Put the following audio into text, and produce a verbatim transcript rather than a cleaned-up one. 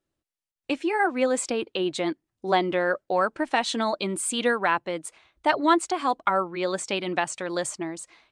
If you're a real estate agent, lender, or professional in Cedar Rapids that wants to help our real estate investor listeners